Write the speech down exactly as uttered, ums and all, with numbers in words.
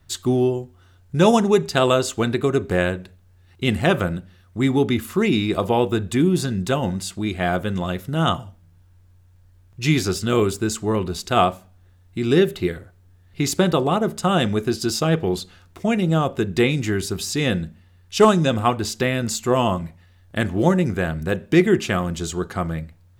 school. No one would tell us when to go to bed. In heaven, we will be free of all the do's and don'ts we have in life now. Jesus knows this world is tough. He lived here. He spent a lot of time with his disciples pointing out the dangers of sin, showing them how to stand strong, and warning them that bigger challenges were coming.